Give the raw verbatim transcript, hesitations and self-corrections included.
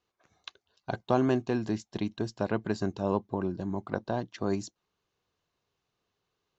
Actualmente el distrito está representado por el Demócrata Joyce P.